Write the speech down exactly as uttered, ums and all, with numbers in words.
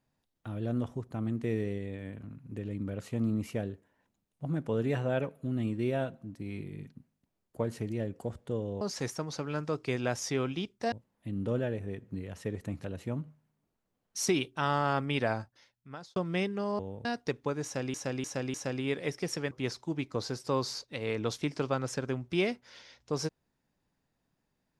Hablando justamente de, de la inversión inicial, ¿vos me podrías dar una idea de cuál sería el costo Entonces, estamos hablando que la ceolita, en dólares de, de hacer esta instalación? sí, ah, mira, más o menos O, ah, te puede salir, salir, salir, salir. Es que se ven pies cúbicos. Estos, eh, los filtros van a ser de un pie. Entonces,